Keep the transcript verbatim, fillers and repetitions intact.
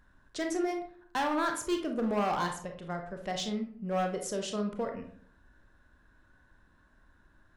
Gentlemen, I will not speak of the moral aspect of our profession, nor of its social importance.